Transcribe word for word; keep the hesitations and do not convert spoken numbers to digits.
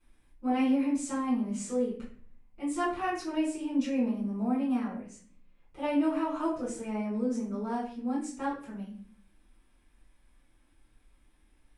when I hear him sighing in his sleep, and sometimes when I see him dreaming in the morning hours, that I know how hopelessly I am losing the love he once felt for me.